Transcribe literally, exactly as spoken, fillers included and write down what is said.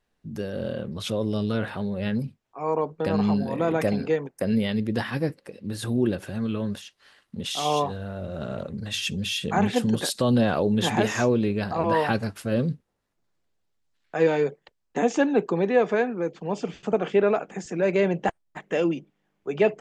ده ما شاء الله، الله يرحمه يعني. اه ربنا كان يرحمه، لا لا كان كان جامد. كان يعني بيضحكك بسهولة، فاهم؟ اللي هو مش مش اه آه، مش مش عارف مش انت ت- مصطنع، او مش تحس. بيحاول يجح- اه يضحكك، فاهم؟ ايوه ايوه. تحس ان الكوميديا فاهم بقت في مصر في الفتره الاخيره، لا تحس ان هي جايه من تحت قوي، وايجاد